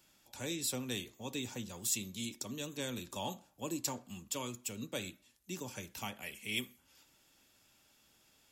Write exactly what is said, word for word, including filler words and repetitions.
睇起上嚟我哋係有善意咁樣嘅嚟講，我哋就唔再準備，呢個係太危險。